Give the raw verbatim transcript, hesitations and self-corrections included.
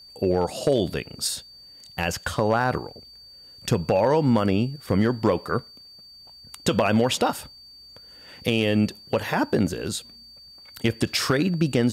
or holdings as collateral to borrow money from your broker to buy more stuff. And what happens is, if the trade begins